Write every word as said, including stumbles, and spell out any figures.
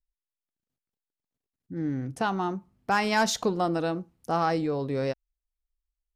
Hmm, tamam. Ben yaş kullanırım. Daha iyi oluyor ya.